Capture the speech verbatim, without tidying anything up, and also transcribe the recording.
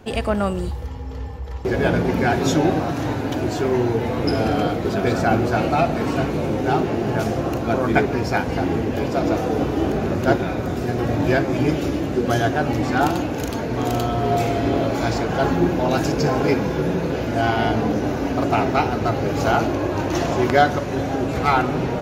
di ekonomi. Jadi ada tiga isu, isu uh, desa wisata, desa digital, dan produk desa, satu desa satu produk yang kemudian ini diupayakan bisa menghasilkan pola jejaring dan tertata antar desa sehingga kebutuhan